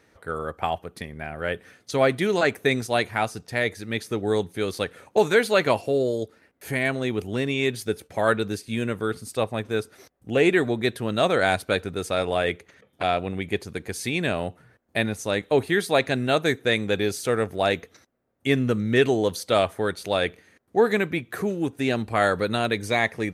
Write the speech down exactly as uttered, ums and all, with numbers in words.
or a Palpatine now, right? So I do like things like House of Tag because it makes the world feel like, oh, there's like a whole family with lineage that's part of this universe and stuff like this. Later, we'll get to another aspect of this I like uh, when we get to the casino, and it's like, oh, here's like another thing that is sort of like in the middle of stuff where it's like, we're going to be cool with the Empire, but not exactly